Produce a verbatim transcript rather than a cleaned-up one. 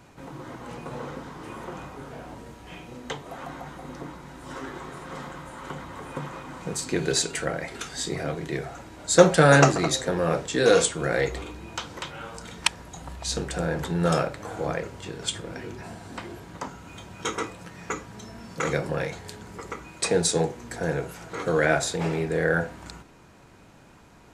Let's give this a try, see how we do. Sometimes these come out just right, sometimes not quite just right. I got my tinsel kind of harassing me there.